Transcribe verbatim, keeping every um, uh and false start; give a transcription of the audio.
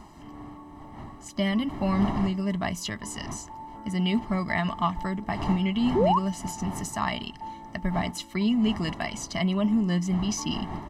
Stand Informed Legal Advice Services is a new program offered by Community Legal Assistance Society that provides free legal advice to anyone who lives in B C